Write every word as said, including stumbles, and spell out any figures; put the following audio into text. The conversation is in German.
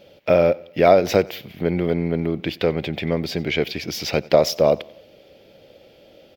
Äh, ja, ist halt, wenn du, wenn, wenn du dich da mit dem Thema ein bisschen beschäftigst, ist es halt das Datum.